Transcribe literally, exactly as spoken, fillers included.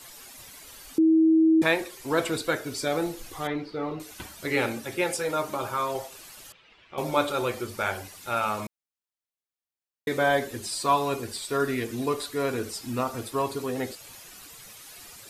Tank, Retrospective seven, Pinestone. Again, I can't say enough about how how much I like this bag. Um, bag, it's solid, it's sturdy, it looks good, it's not, it's relatively inexpensive.